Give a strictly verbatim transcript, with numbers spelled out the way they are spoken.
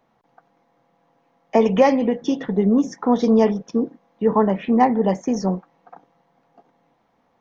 Elle gagne le titre de Miss Congeniality durant la finale de la saison.